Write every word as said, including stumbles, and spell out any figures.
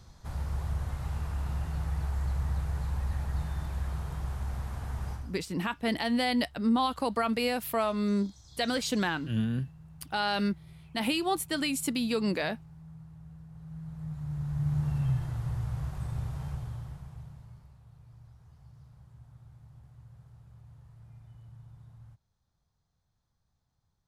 which didn't happen. And then Marco Brambilla from Demolition Man. Mm. Um, now, he wanted the leads to be younger.